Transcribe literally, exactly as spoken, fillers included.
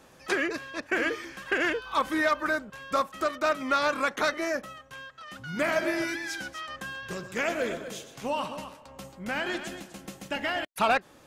ਅਸੀਂ ਆਪਣੇ ਦਫ਼ਤਰ ਦਾ ਨਾਮ ਰੱਖਾਂਗੇ ਮੈਰਿਜ ਦ ਗੈਰੇਜ। ਵਾਹ, ਮੈਰਿਜ ਦ ਗੈਰੇਜ।